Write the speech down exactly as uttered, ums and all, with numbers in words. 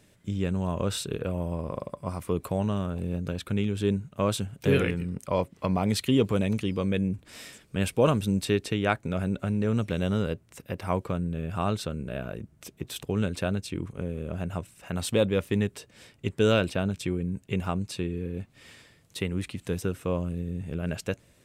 i januar også, og, og har fået corner Andreas Cornelius ind også. Øhm, og, og mange skriger på en angriber, men, men jeg spurgte ham sådan til, til jagten, og han, og han nævner blandt andet, at, at Hákon Haraldsson er et, et strålende alternativ, øh, og han har, han har svært ved at finde et, et bedre alternativ end, end ham til, øh, til en udskifter i stedet for, øh, eller en erstat,